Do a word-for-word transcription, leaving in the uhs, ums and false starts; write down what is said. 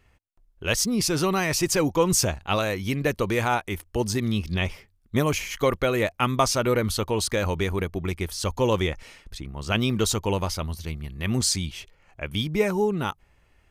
Lesní sezona je sice u konce, ale jinde to běhá i v podzimních dnech. Miloš Škorpel je ambasadorem Sokolského běhu republiky v Sokolově. Přímo za ním do Sokolova samozřejmě nemusíš. Výběhu na